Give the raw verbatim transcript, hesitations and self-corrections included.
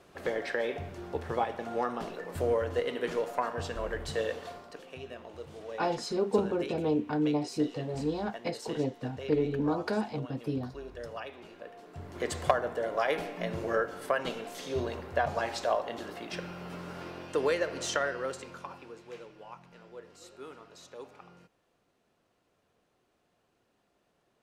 Fair trade will provide them more money for the individual farmers in order to, to pay them a livable wage. El seu comportament amb la ciutadania és correcte, però li manca empatia. It's part of their life, and we're funding and fueling that lifestyle into the future. The way that we started roasting coffee was with a wok and a wooden spoon on the stovetop.